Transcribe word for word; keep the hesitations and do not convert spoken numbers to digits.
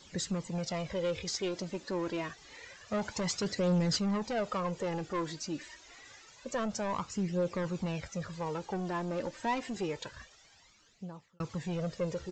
besmettingen zijn geregistreerd in Victoria. Ook testen twee mensen in hotelquarantaine positief. Het aantal actieve COVID negentien gevallen komt daarmee op vijfenveertig. In de afgelopen vierentwintig uur